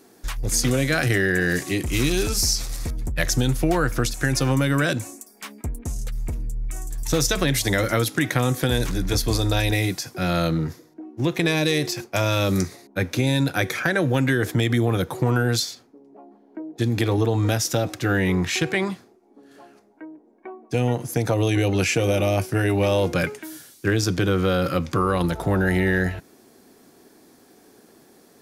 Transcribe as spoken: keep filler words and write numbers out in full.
Let's see what I got here. It is X-Men four, first appearance of Omega Red. So it's definitely interesting. I, I was pretty confident that this was a nine eight. Um, looking at it, um, again, I kind of wonder if maybe one of the corners didn't get a little messed up during shipping. Don't think I'll really be able to show that off very well, but there is a bit of a, a burr on the corner here.